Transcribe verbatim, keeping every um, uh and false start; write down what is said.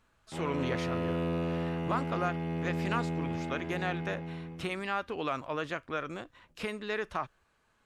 sorunu yaşanıyor. Bankalar ve finans kuruluşları genelde teminatı olan alacaklarını kendileri tahsil